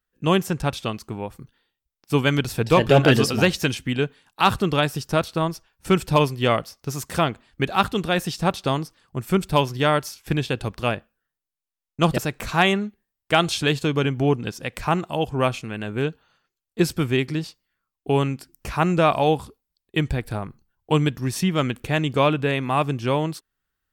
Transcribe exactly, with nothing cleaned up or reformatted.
neunzehn Touchdowns geworfen. So, wenn wir das verdoppeln, also sechzehn Spiele, achtunddreißig Touchdowns, fünftausend Yards. Das ist krank. Mit achtunddreißig Touchdowns und fünftausend Yards finisht er Top drei. Noch, ja. dass er kein ganz schlechter über den Boden ist. Er kann auch rushen, wenn er will, ist beweglich und kann da auch Impact haben. Und mit Receiver, mit Kenny Golladay, Marvin Jones,